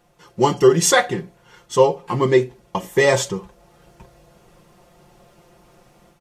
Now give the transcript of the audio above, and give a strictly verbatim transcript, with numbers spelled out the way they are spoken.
one thirty-second. So I'm going to make a faster